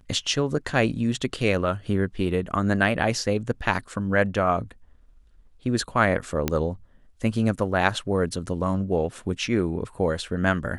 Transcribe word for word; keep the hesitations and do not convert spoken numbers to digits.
"Is Chill the kite used to Kayla," he repeated, "on the night I saved the pack from Red Dog." He was quiet for a little, thinking of the last words of the lone wolf, which you, of course, remember.